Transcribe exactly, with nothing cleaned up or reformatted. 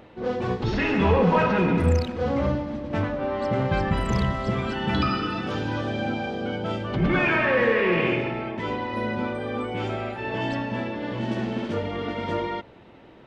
Single button.